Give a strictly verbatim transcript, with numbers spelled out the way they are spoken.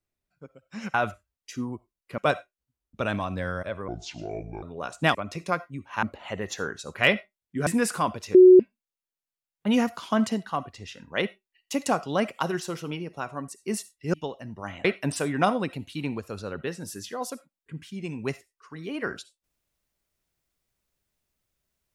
have to come, but but I'm on there every once in a while nonetheless. Now on TikTok, you have competitors, okay? You have business competition and you have content competition, right? TikTok, like other social media platforms, is people and brand, right? And so you're not only competing with those other businesses, you're also competing with creators.